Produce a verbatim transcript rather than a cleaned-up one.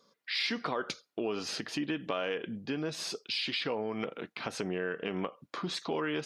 Shughart was succeeded by Denis Shishon Casimir in Puskorius